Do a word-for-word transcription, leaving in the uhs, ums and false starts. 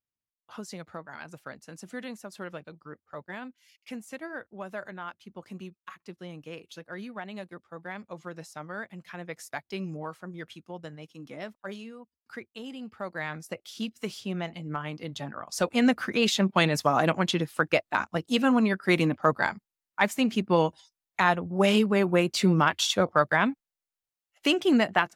hosting a program, as a for instance, if you're doing some sort of like a group program, consider whether or not people can be actively engaged. Like, are you running a group program over the summer and kind of expecting more from your people than they can give? Are you creating programs that keep the human in mind in general? So in the creation point as well, I don't want you to forget that. Like, even when you're creating the program, I've seen people add way, way, way too much to a program, thinking that that's